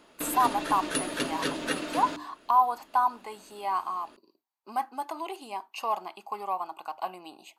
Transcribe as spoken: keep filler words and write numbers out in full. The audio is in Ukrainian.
саме там, де є нікель, а от там, де є а, металургія, чорна і кольорова, наприклад, алюміній,